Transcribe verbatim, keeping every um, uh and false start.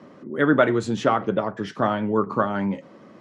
everybody was in shock. The doctor's crying. We're crying.